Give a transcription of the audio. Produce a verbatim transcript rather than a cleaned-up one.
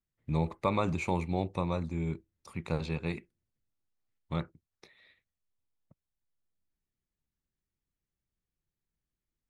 Donc, pas mal de changements, pas mal de trucs à gérer. Ouais.